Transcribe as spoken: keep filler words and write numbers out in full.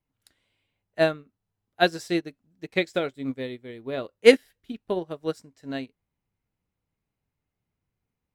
Um, as I say, the the Kickstarter is doing very, very well. If people have listened tonight